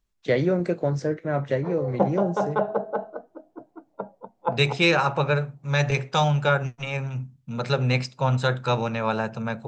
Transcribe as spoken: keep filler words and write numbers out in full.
जाइए उनके कॉन्सर्ट में, आप जाइए और मिलिए उनसे। देखिए आप, अगर मैं देखता हूँ उनका नेम, मतलब नेक्स्ट कॉन्सर्ट कब होने वाला है, तो मैं